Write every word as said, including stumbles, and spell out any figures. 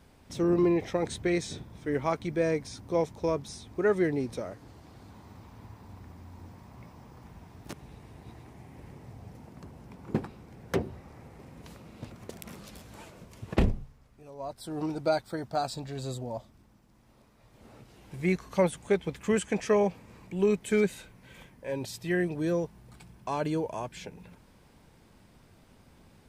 It's a room in your trunk space for your hockey bags, golf clubs, whatever your needs are. You know, lots of room in the back for your passengers as well. The vehicle comes equipped with cruise control, Bluetooth, and steering wheel audio option.